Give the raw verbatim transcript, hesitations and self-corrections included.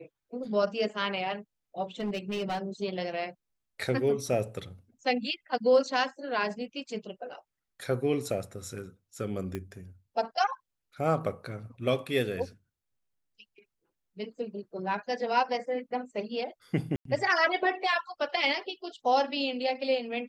ये तो बहुत ही आसान है यार। ऑप्शन देखने के बाद मुझे ये लग रहा है। खगोल शास्त्र। संगीत, खगोल शास्त्र, राजनीति, चित्रकला। खगोल शास्त्र से संबंधित थे। पक्का? हाँ पक्का, लॉक किया जाए इसे। बिल्कुल बिल्कुल, आपका जवाब वैसे एकदम सही है। वैसे आर्यभट्ट ने, आपको पता है ना कि कुछ और भी इंडिया के लिए इन्वेंट